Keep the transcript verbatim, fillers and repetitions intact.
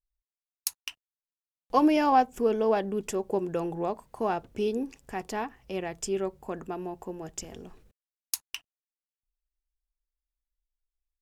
Omiyowa thuolo waduto kuom dongruok koa piny kata e ratiro kod mamoko motelo.